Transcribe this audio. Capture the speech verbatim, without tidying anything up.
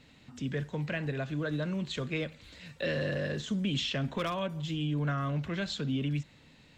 per comprendere la figura di D'Annunzio, che eh, subisce ancora oggi una, un processo di revisione